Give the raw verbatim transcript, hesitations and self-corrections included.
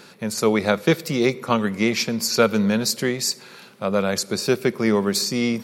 And so we have fifty-eight congregations, seven ministries uh, that I specifically oversee.